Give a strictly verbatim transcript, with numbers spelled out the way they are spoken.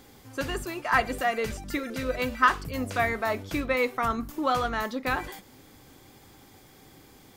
So this week I decided to do a hat inspired by Kyubey from Puella Magica.